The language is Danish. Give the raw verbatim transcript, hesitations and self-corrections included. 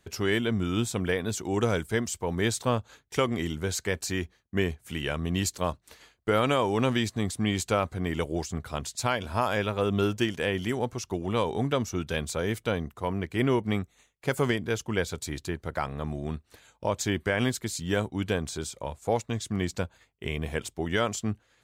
aktuelle møde, som landets otteoghalvfems borgmestre klokken elleve skal til med flere ministre. Børne- og undervisningsminister Pernille Rosenkrantz-Theil har allerede meddelt, at elever på skoler og ungdomsuddannelser efter en kommende genåbning kan forvente at skulle lade sig teste et par gange om ugen. Og til Berlingske siger uddannelses- og forskningsminister Ane Halsboe-Jørgensen,